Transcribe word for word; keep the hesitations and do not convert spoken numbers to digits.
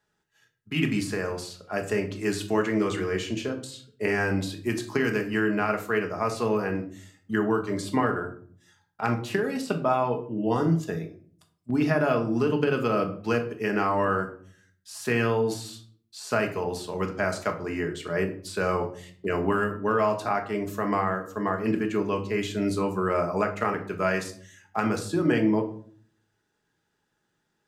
B two B sales, I think, is forging those relationships. And it's clear that you're not afraid of the hustle and you're working smarter. I'm curious about one thing. We had a little bit of a blip in our sales cycles over the past couple of years, right? So, you know, we're we're all talking from our from our individual locations over an electronic device. I'm assuming mo-